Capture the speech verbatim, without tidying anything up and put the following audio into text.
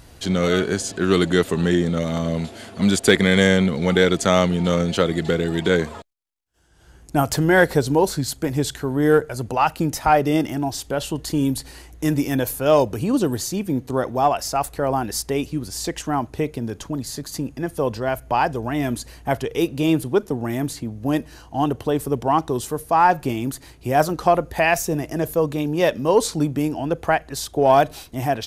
You know, it's, it's really good for me. You know, um, I'm just taking it in one day at a time, you know, and try to get better every day. Now, Temarrick has mostly spent his career as a blocking tight end and on special teams in the N F L, but he was a receiving threat while at South Carolina State. He was a sixth-round pick in the twenty sixteen N F L draft by the Rams. After eight games with the Rams, he went on to play for the Broncos for five games. He hasn't caught a pass in an N F L game yet, mostly being on the practice squad, and had a